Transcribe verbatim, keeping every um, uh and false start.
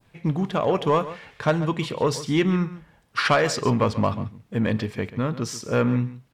Ein guter Autor kann wirklich aus jedem Scheiß irgendwas machen, im Endeffekt. Ne? Das, ähm,